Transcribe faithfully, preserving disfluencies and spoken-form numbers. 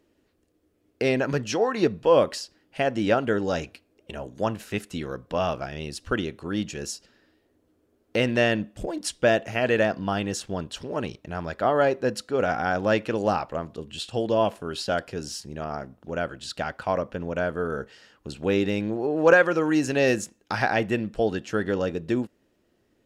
And a majority of books had the under like, you know, one fifty or above. I mean, it's pretty egregious. And then PointsBet had it at minus one twenty. And I'm like, all right, that's good. I, I like it a lot, but I'm, I'll just hold off for a sec because, you know, I, whatever, just got caught up in whatever or was waiting. Whatever the reason is, I, I didn't pull the trigger like a doof.